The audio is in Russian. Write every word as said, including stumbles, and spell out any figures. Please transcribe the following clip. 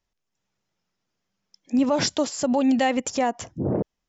ни во что с собой не давит яд